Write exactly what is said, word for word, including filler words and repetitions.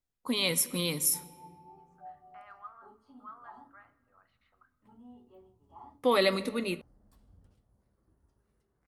Conheço, conheço. É One, One Last Breath, eu acho que chama. Pô, ele é muito bonito.